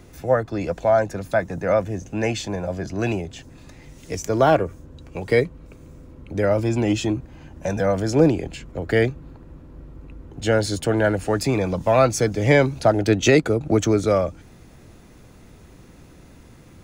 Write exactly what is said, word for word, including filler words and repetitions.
metaphorically applying to the fact that they're of his nation and of his lineage. It's the latter, okay? They're of his nation and they're of his lineage, okay? Genesis twenty-nine and fourteen. And Laban said to him, talking to Jacob, which was uh